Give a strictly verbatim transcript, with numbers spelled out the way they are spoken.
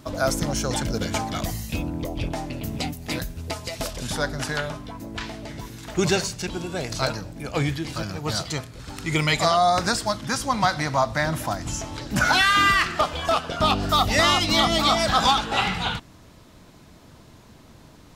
Aston show tip of the day. Check it out. Okay. Two seconds here. Who does the tip of the day? I do. Oh, you do? I do. What's yeah. the tip? You gonna make it uh, up? This one, this one might be about band fights. yeah, yeah, yeah.